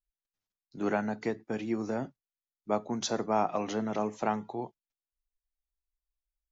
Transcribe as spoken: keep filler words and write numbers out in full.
Durant aquest període va conservar el general Franco